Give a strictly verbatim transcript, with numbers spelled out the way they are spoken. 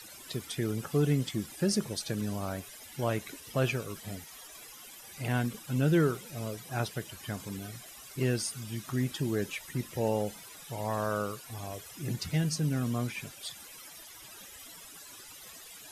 to, to including to physical stimuli like pleasure or pain. And another uh, aspect of temperament is the degree to which people are uh, intense in their emotions.